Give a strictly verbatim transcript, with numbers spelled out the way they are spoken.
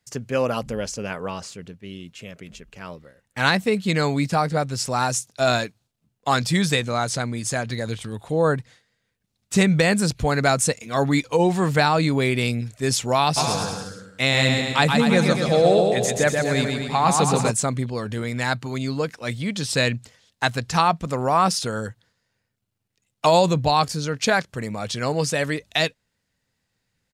to build out the rest of that roster to be championship caliber. And I think, you know, we talked about this last uh, on Tuesday, the last time we sat together to record. Tim Benz's point about saying, are we overvaluating this roster? Oh. And I think, I think as a whole, it's, it's definitely, definitely possible, possible that some people are doing that. But when you look, like you just said, at the top of the roster, all the boxes are checked pretty much. And almost every at